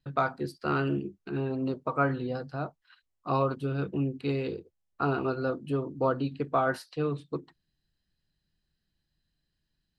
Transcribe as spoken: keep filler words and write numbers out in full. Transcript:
पाकिस्तान अ, ने पकड़ लिया था, और जो है उनके अ, मतलब जो बॉडी के पार्ट्स थे उसको